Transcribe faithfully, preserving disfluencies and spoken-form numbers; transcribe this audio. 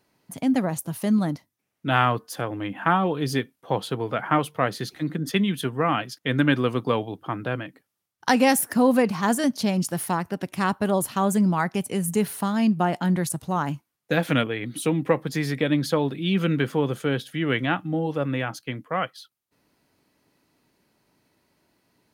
in the rest of Finland. Now tell me, how is it possible that house prices can continue to rise in the middle of a global pandemic? I guess COVID hasn't changed the fact that the capital's housing market is defined by undersupply. Definitely. Some properties are getting sold even before the first viewing at more than the asking price.